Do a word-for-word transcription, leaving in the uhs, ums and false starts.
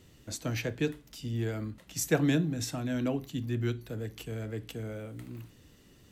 C'est un chapitre qui, euh, qui se termine, mais c'en est un autre qui débute avec, euh, avec euh,